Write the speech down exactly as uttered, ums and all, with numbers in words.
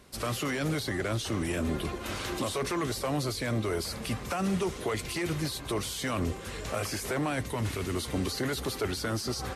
Están subiendo y seguirán subiendo. Nosotros lo que estamos haciendo es quitando cualquier distorsión al sistema de compras de los combustibles costarricenses